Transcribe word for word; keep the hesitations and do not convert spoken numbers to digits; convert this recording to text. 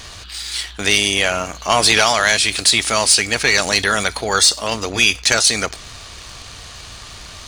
The uh, Aussie dollar, as you can see, fell significantly during the course of the week, testing the